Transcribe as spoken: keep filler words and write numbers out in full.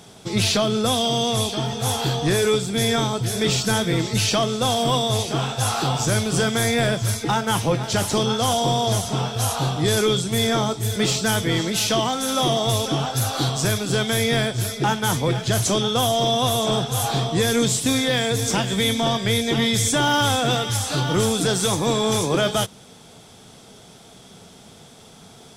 ایشالله یه روز میاد میشنویم ایشالله زمزمه انا حجت الله یه روز میاد میشنویم ایشالله زمزمه انا حجت الله یه روز توی تقویم ها می نویسد روز ظهور